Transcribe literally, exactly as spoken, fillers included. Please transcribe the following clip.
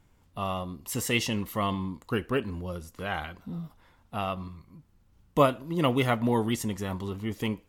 um, secession from Great Britain was that. Mm. Um, but, you know, we have more recent examples. If you think